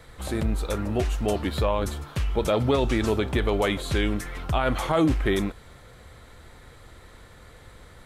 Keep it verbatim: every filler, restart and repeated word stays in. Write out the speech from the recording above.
And much more besides, but there will be another giveaway soon. I'm hoping